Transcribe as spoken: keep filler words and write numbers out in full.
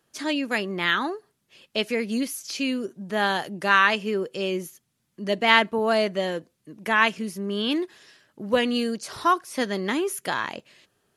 tell you right now, if you're used to the guy who is the bad boy, the guy who's mean, when you talk to the nice guy,